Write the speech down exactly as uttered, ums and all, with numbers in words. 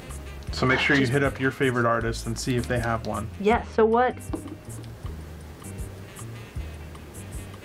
So make sure you hit up your favorite artist and see if they have one. Yeah, so what